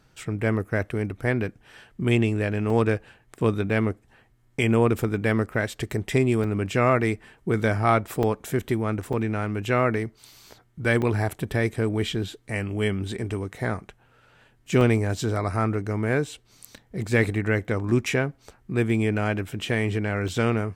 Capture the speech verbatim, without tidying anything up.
from Democrat to Independent, meaning that in order for the Demo- in order for the Democrats to continue in the majority with their hard-fought fifty-one to forty-nine majority, they will have to take her wishes and whims into account. Joining us is Alejandra Gomez, Executive Director of Lucha, Living United for Change in Arizona,